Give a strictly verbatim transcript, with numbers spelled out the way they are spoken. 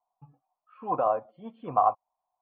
树的机器码